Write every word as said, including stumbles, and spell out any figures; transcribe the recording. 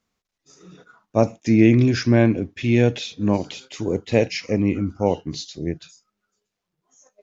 But the Englishman appeared not to attach any importance to it.